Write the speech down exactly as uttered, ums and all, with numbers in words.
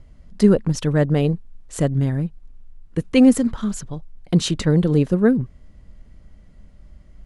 "Do it, Mister Redmayne," said Mary. "The thing is impossible," and she turned to leave the room.